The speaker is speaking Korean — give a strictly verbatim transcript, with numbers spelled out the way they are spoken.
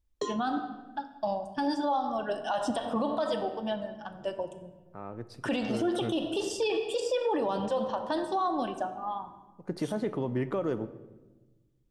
하지만 어, 탄수화물은 아 진짜 그것까지 먹으면은 안 되거든. 아, 그치. 그리고 그, 그, 솔직히 피시 피시몰이 완전 다 탄수화물이잖아. 그치. 사실 그거 밀가루에 뭐